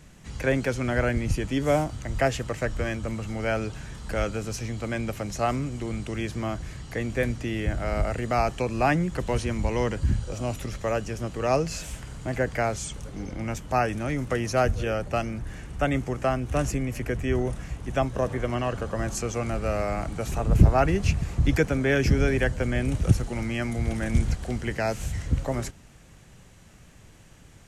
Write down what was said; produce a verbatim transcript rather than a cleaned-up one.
Creiem que és una gran iniciativa, encaixa perfectament amb el model que des de l'Ajuntament defensam, d'un turisme que intenti eh, arribar a tot l'any, que posi en valor els nostres paratges naturals, en aquest cas un espai, no? I un paisatge tan, tan important, tan significatiu i tan propi de Menorca com és la zona de, de Far de Favariig, i que també ajuda directament a l'economia en un moment complicat com és